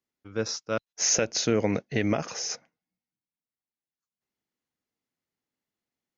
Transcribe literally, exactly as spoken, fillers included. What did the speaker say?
Vesta, Saturne et Mars.